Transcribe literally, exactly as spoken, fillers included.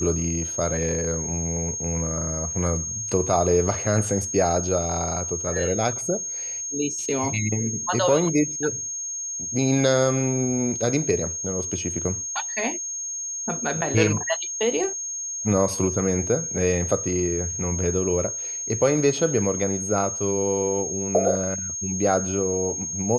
quello di fare un- una, una totale vacanza in spiaggia, totale relax. Bellissimo. E, Ma e dove? poi invece in, um, ad Imperia, nello specifico. Ok. Vabbè, bello il E- mare di Imperia. no, assolutamente, e infatti non vedo l'ora. E poi invece abbiamo organizzato un, un viaggio